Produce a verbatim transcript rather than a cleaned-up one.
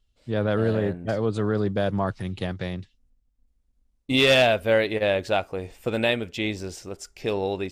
Yeah, that really and... that was a really bad marketing campaign. Yeah, very. Yeah, exactly. For the name of Jesus, let's kill all these